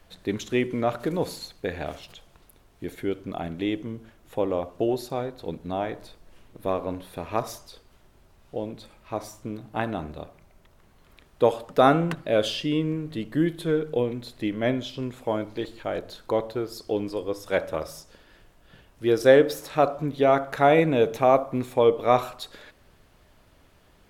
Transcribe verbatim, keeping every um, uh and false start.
dem Streben nach Genuss beherrscht. Wir führten ein Leben voller Bosheit und Neid, waren verhasst und hassten einander. Doch dann erschien die Güte und die Menschenfreundlichkeit Gottes, unseres Retters. Wir selbst hatten ja keine Taten vollbracht,